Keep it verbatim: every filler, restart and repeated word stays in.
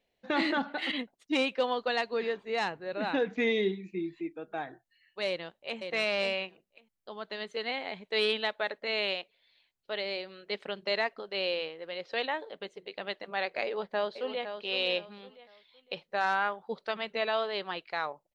Sí, como con la curiosidad, ¿verdad? Sí, sí, sí, total. Bueno, este, como te mencioné, estoy en la parte fre- de frontera co- de, de Venezuela, específicamente en Maracaibo, estado Zulia, que es, mm, está justamente al lado de Maicao.